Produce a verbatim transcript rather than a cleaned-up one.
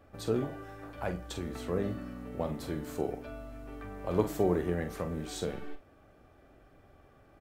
two eight two three one two four. I look forward to hearing from you soon.